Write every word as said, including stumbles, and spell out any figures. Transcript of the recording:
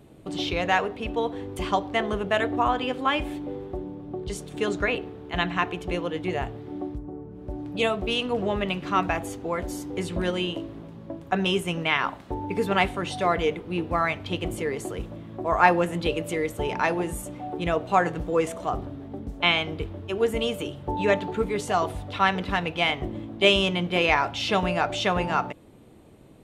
To share that with people, to help them live a better quality of life, just feels great, and I'm happy to be able to do that. You know, being a woman in combat sports is really amazing now, because when I first started, we weren't taken seriously, or I wasn't taken seriously. I was, you know, part of the boys club, and it wasn't easy. You had to prove yourself time and time again, day in and day out, showing up, showing up.